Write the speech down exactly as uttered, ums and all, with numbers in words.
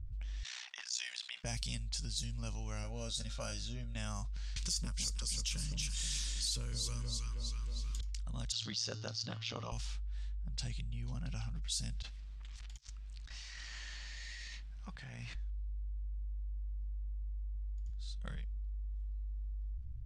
it zooms me back into the zoom level where I was, and if I zoom now, the snapshot doesn't change. So um, I might just reset that snapshot off and take a new one at one hundred percent. Okay. Sorry.